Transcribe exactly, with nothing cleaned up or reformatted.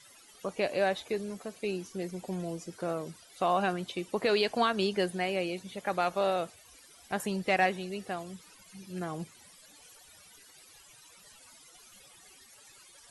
Porque eu acho que eu nunca fiz mesmo com música, só realmente... Porque eu ia com amigas, né? E aí a gente acabava, assim, interagindo, então... Não.